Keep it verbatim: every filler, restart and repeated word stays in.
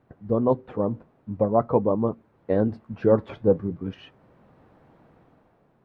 Donald Trump, Barack Obama, and George W. Bush.